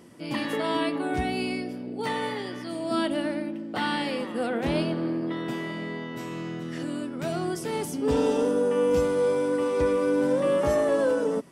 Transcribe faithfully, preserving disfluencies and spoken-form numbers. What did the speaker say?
If our grave was watered by the rain, could roses bloom?